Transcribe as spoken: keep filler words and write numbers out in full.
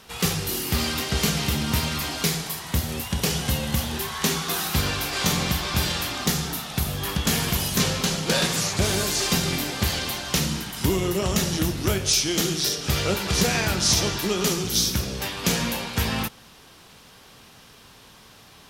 Shoes and dance the blues.